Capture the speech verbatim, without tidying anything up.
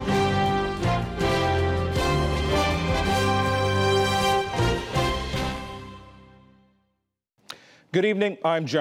Good evening, I'm John.